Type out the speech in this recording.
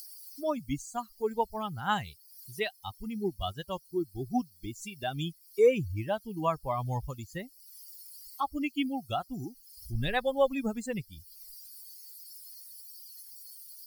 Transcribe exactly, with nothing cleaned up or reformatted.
মই বিশ্বাস কৰিব পৰা নাই যে আপুনি মোৰ বাজেটতকৈ বহুত বেছি দামী এই হীৰাটো লোৱাৰ পৰামৰ্শ দিছে। আপুনি কি মোৰ গাটো সোণেৰে বনোৱা বুলি ভাবিছে নেকি?